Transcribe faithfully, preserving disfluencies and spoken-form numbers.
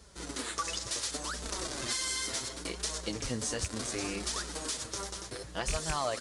inconsistency. And I somehow like